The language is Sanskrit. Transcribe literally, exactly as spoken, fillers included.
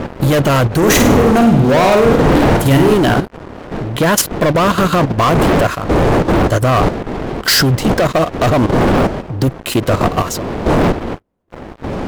यदा दूषितं वाल्व् इत्यनेन ग्यास् प्रवाहः बाधितः तदा क्षुधितः अहं दुःखितः आसम्।